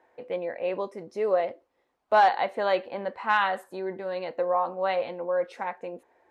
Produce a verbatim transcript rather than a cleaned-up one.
then you're able to do it. But I feel like in the past, you were doing it the wrong way, and we're attracting